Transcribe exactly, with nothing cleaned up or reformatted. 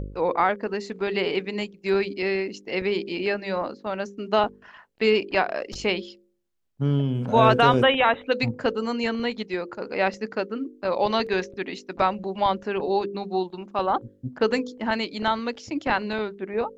O arkadaşı böyle evine gidiyor, e, işte evi yanıyor. Sonrasında bir ya, şey Hmm, bu evet adam evet. da yaşlı bir kadının yanına gidiyor. Ka- Yaşlı kadın e, ona gösteriyor, işte ben bu mantarı onu buldum falan. Kadın ki- hani inanmak için kendini öldürüyor.